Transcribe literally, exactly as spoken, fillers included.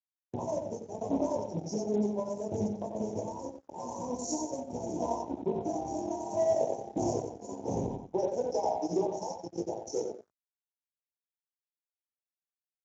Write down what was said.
Well, thank God you don't have to do that, sir.